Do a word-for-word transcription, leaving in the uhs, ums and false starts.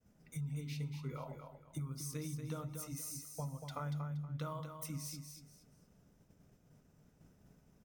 In Haitian Creole, it will say dentiste. One more time, dentiste.